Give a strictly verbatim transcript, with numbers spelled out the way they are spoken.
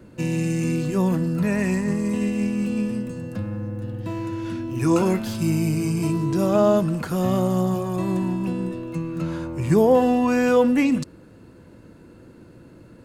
Your name, your kingdom come, your will be done.